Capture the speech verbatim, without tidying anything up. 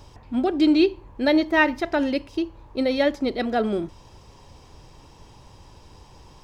Mboddi ndi nani taari catal lekki ina yaltini ɗemgal mum.